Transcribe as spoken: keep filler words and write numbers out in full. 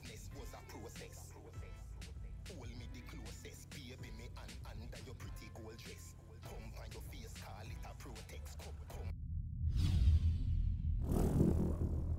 This was a process. Hold me the closest, baby, me and under your pretty gold dress. Come on your face, call it a protect. Come, come.